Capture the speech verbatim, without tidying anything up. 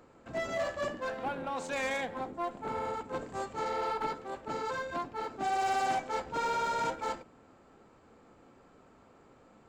Non lo sé.